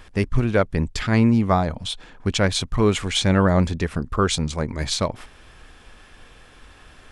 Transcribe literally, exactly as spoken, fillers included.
They put it up in tiny vials, which I suppose were sent around to different persons like myself.